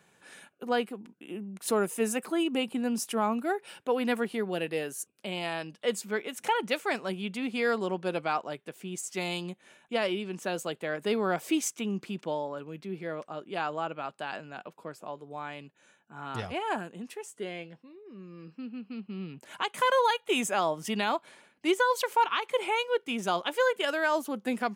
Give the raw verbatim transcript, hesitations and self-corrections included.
like sort of physically making them stronger, but we never hear what it is. And it's very, it's kind of different. Like you do hear a little bit about like the feasting. Yeah. It even says like they're, they were a feasting people. And we do hear, uh, yeah, a lot about that. And that, of course, all the wine. Uh, yeah. yeah. Interesting. Hmm. I kind of like these elves, you know? These elves are fun. I could hang with these elves. I feel like the other elves would think I'm